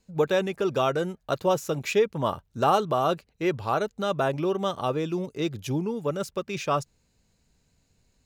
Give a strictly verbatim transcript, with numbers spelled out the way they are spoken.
botanical garden અથવા સંક્ષેપમાં લાલબાગ એ ભારતના બેંગ્લોરમાં આવેલું એક જૂનું વનસ્પતિશાસ્ત્ર